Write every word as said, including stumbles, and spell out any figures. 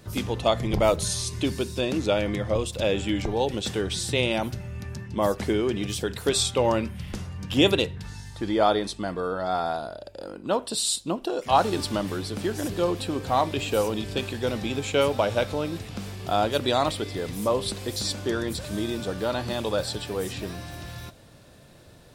People talking about stupid things. I am your host, as usual, Mister Sam Marcoux, and you just heard Chris Storin giving it to the audience member. Uh, note to note to audience members: if you're going to go to a comedy show and you think you're going to be the show by heckling, uh, I got to be honest with you. Most experienced comedians are going to handle that situation